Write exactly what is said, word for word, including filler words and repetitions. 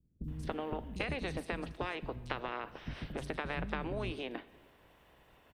Se on ollut erityisen semmoista vaikuttavaa, jos sitä vertaa muihin